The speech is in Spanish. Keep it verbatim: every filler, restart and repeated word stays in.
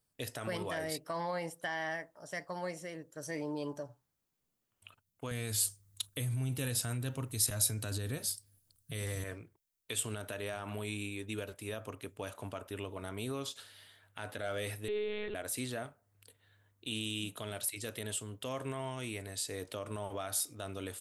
Está muy Cuenta guay. de cómo está, o sea, cómo es el procedimiento. Pues es muy interesante porque se hacen talleres. Eh, es una tarea muy divertida porque puedes compartirlo con amigos a través de la arcilla. Y con la arcilla tienes un torno y en ese torno vas dándole